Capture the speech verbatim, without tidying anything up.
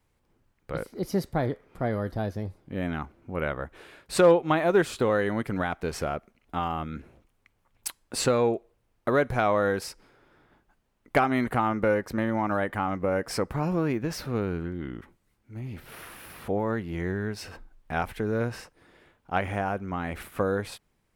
But it's, it's just pri- prioritizing. You know, whatever. So my other story, and we can wrap this up. Um, so I read Powers, got me into comic books, made me want to write comic books. So probably this was maybe four years after this, I had my first